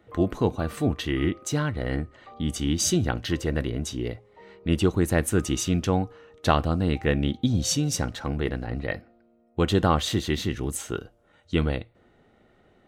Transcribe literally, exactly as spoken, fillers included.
不破坏父职、家人以及信仰之间的连结，你就会在自己心中找到那个你一心想成为的男人。我知道事实是如此，因为